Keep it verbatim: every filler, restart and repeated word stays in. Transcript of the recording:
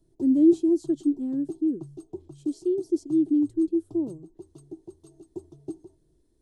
And then she has such an air of youth. She seems this evening twenty-four.